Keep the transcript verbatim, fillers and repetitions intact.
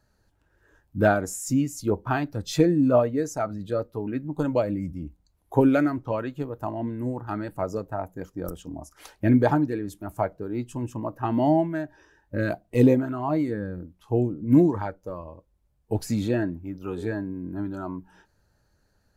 در سی سی و پنج تا چهل لایه سبزیجات تولید میکنیم با ال ای دی. کلا هم تاریکه و تمام نور همه فضا تحت اختیار شماست. یعنی به همین دلیل میگن فکتوری، چون شما تمام المن‌های نور، حتی اکسیژن، هیدروژن، نمیدونم